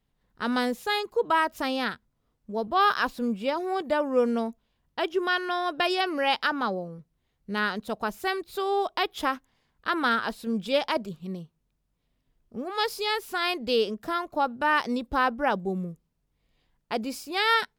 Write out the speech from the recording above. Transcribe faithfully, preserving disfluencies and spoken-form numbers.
Amansan Kubatan a wɔbɔ asomdwoeɛ ho dawuro no adwuma no bɛyɛ mmerɛ ama wɔn, na ntɔkwasɛm to atwa ama asomdwoeɛ adihene. Nwomasua sane de nkankɔ ba nnipa abrabɔ mu. Adesua